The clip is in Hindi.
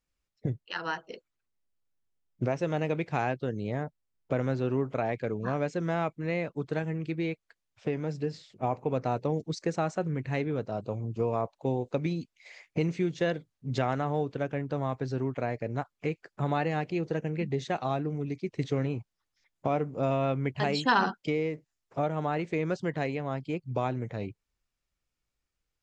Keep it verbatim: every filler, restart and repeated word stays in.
क्या बात है। वैसे मैंने कभी खाया तो नहीं है, पर मैं जरूर ट्राई करूंगा। हाँ। वैसे मैं अपने उत्तराखंड की भी एक फेमस डिश आपको बताता हूँ, उसके साथ साथ मिठाई भी बताता हूँ, जो आपको कभी इन फ्यूचर जाना हो उत्तराखंड तो वहां पे जरूर ट्राई करना। एक हमारे यहाँ की उत्तराखंड की डिश है आलू मूली की खिचड़ी। और अ, मिठाई अच्छा। के और हमारी फेमस मिठाई है वहाँ की एक बाल मिठाई।